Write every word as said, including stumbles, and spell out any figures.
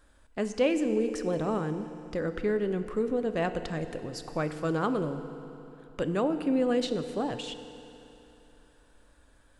As days and weeks went on, there appeared an improvement of appetite that was quite phenomenal, but no accumulation of flesh.